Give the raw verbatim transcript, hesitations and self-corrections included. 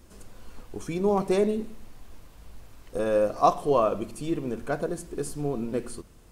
وفي نوع تاني اقوى بكتير من الكاتاليست اسمه نكسون.